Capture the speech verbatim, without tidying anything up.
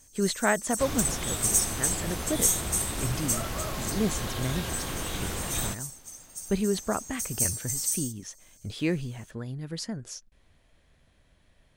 He was tried several months ago for this offense and acquitted. Indeed, his innocence manifested at the trial. But he was brought back again for his fees, and here he hath lain ever since.